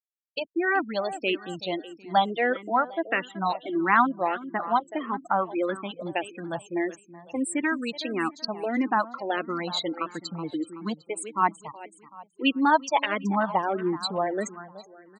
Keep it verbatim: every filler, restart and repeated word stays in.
If you're a real estate agent, lender, or professional in Round Rock that wants to help our real estate investor listeners, consider reaching out to learn about collaboration opportunities with this podcast. We'd love to add more value to our listeners.